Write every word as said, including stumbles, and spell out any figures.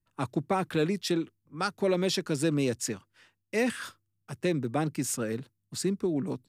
הקופה הכללית של מה כל המשק הזה מייצר. איך אתם בבנק ישראל עושים פעולות